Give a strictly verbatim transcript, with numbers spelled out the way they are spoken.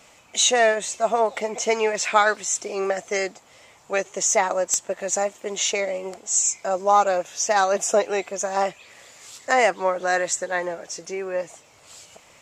shows the whole continuous harvesting method with the salads, because I've been sharing a lot of salads lately because I, I have more lettuce than I know what to do with.